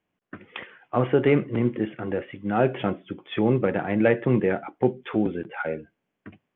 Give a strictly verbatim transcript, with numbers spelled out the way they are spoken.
Außerdem nimmt es an der Signaltransduktion bei der Einleitung der Apoptose teil.